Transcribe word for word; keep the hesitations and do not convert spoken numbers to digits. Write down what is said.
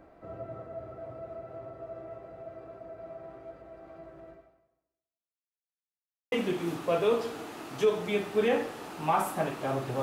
এই দুটি উৎপাদক যোগ বিয়োগ করে মাঝখানেরটা হতে হবে।